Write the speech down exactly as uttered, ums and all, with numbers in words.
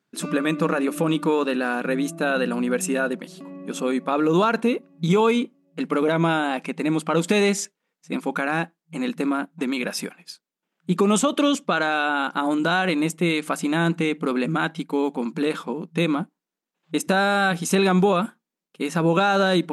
Suplemento radiofónico de la revista de la Universidad de México. Yo soy Pablo Duarte y hoy el programa que tenemos para ustedes se enfocará en el tema de migraciones. Y con nosotros, para ahondar en este fascinante, problemático, complejo tema, está Giselle Gamboa, que es abogada y